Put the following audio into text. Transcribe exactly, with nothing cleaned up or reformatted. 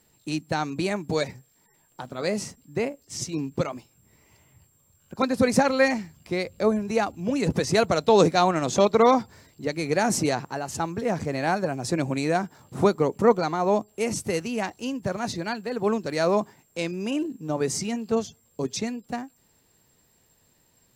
y también pues a través de Simpromi. Contextualizarle que es un día muy especial para todos y cada uno de nosotros, ya que gracias a la Asamblea General de las Naciones Unidas fue proclamado este Día Internacional del Voluntariado en mil novecientos ochenta